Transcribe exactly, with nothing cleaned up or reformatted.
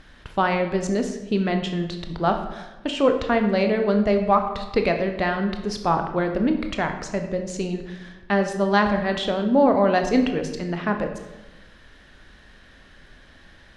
Fire business, he mentioned to Bluff a short time later when they walked together down to the spot where the mink tracks had been seen, as the latter had shown more or less interest in the habits